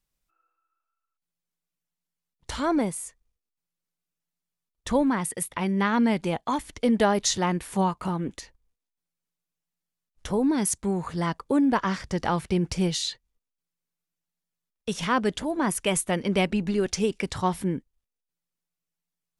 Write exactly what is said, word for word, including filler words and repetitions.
Thomas. Thomas ist ein Name, der oft in Deutschland vorkommt. Thomas' Buch lag unbeachtet auf dem Tisch. Ich habe Thomas gestern in der Bibliothek getroffen.